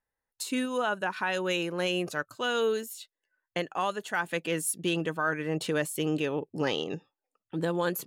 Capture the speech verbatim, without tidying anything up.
two of the highway lanes are closed, and all the traffic is being diverted into a single lane. The once